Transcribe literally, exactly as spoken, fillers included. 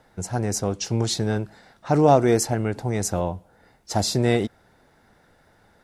산에서 주무시는 하루하루의 삶을 통해서 자신의